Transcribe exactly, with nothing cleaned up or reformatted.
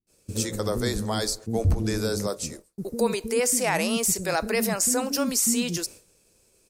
cada vez mais com o poder legislativo. O Comitê Cearense pela Prevenção de Homicídios